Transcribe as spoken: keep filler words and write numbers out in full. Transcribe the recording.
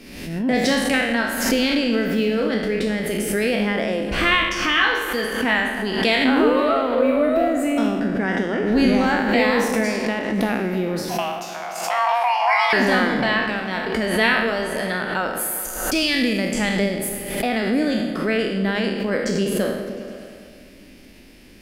that just got an outstanding review in three two nine six three and had a packed house this past weekend. Oh, we were busy. Oh, congratulations. We yeah, love that. It was great. That, that review was fantastic. Double back on that because that was an outstanding attendance and a really great night for it to be so